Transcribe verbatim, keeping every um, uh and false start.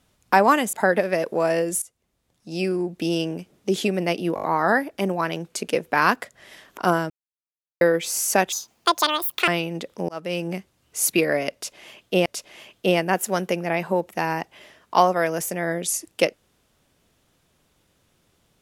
I want to, part of it was you being the human that you are and wanting to give back. Um, you're such a generous, kind, loving spirit. And, and that's one thing that I hope that all of our listeners get